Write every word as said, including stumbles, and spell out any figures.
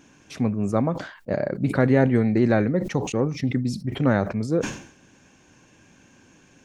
çalışmadığın zaman e, bir kariyer yönünde ilerlemek çok zor. Çünkü biz bütün hayatımızı